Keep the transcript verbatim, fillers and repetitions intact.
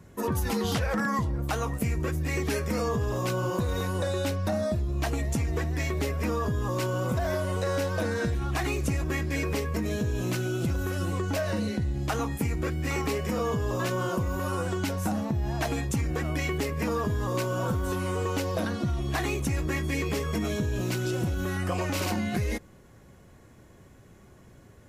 I love you, baby, baby, oh. I need you, baby, baby, oh. I need you, baby, baby. I love you, baby, baby, oh. I need you, baby, baby, oh. I need you, baby, baby. Come on, come on, baby.